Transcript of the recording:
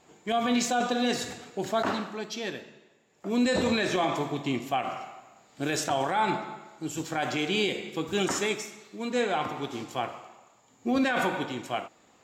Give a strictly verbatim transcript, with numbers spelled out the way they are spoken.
Eu am venit să antrenez, o fac din plăcere. Unde Dumnezeu am făcut infart? În restaurant? În sufragerie? Făcând sex? Unde am făcut infart? Unde am făcut infart?